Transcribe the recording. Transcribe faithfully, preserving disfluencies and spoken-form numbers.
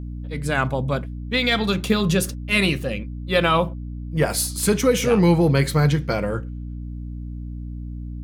example, but being able to kill just anything, you know? Yes, situation yeah. removal makes magic better.